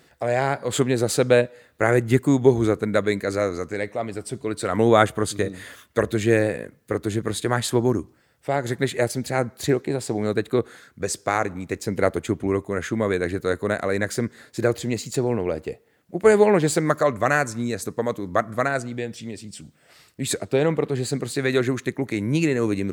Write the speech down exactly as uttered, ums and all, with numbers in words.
Ale já osobně za sebe právě děkuju Bohu za ten dubbing a za, za ty reklamy, za cokoliv, co namlouváš prostě, mm. protože, protože prostě máš svobodu. Fakt řekneš, já jsem třeba tři roky za sebou měl teďko bez pár dní, teď jsem teda točil půl roku na Šumavě, takže to jako ne, ale jinak jsem si dal tři měsíce volnou v létě. Úplně volno, že jsem makal dvanáct dní, já si to pamatuju, dvanáct dní během tří měsíců. Víš co, a to jenom proto, že jsem prostě věděl, že už ty kluky nikdy neuvidím